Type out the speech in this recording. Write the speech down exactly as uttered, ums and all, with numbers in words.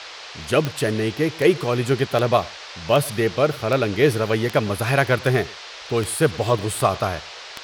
جب چنئی کے کئی کالجوں کے طلبہ بس ڈے پر خلل انگیز رویے کا مظاہرہ کرتے ہیں تو اس سے بہت غصہ آتا ہے۔